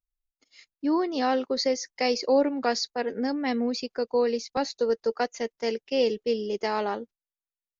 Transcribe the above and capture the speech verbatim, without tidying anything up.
Juuni alguses käis Orm Kaspar Nõmme muusikakoolis vastuvõtukatsetel keelpillide alal.